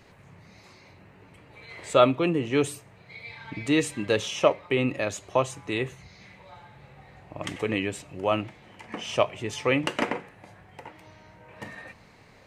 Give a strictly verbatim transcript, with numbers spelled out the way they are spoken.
So I'm going to use this, the short pin, as positive. I'm going to use one short heat shrink.